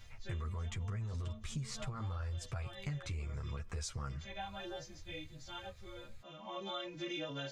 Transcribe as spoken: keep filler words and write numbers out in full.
and we're going to bring a little peace to our minds by emptying them with this one. Check out my lesson page and sign up for an online video lesson.